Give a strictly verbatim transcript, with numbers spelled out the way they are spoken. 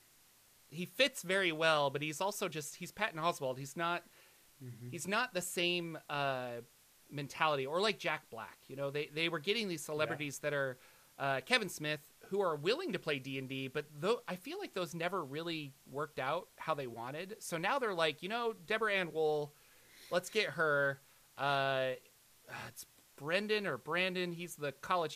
he fits very well, but he's also just, he's Patton Oswalt. He's not, mm-hmm. he's not the same uh, mentality, or like Jack Black. You know, they, they were getting these celebrities yeah. that are uh, Kevin Smith, who are willing to play D and D, but though I feel like those never really worked out how they wanted. So now they're like, you know, Deborah Ann Wool, let's get her. Uh, it's Brendan or Brandon. He's the college